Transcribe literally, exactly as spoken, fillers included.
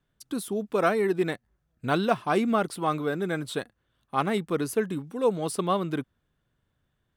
Test சூப்பரா எழுதினேன், நல்ல ஹை மார்க்ஸ் வாங்குவேன்னு நனைச்சேன், ஆனா இப்ப ரிசல்ட் இவ்ளோ மோசமா வந்திருக்கு.